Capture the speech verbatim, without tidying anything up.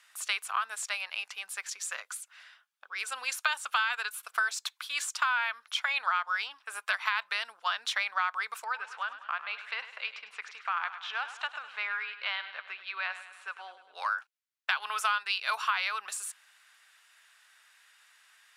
states on this day in eighteen sixty-six. The reason we specify that it's the first peacetime train robbery is that there had been one train robbery before this one on May fifth, eighteen sixty-five, just at the very end of the U S Civil War. That one was on the Ohio and Mississippi